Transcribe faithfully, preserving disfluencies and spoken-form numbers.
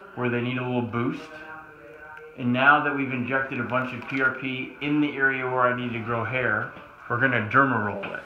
where they need a little boost. And now that we've injected a bunch of P R P in the area where I need to grow hair, we're going to derma roll it.